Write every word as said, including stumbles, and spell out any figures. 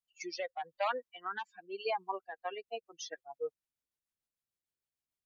Josep Anton en una família molt catòlica i conservadora.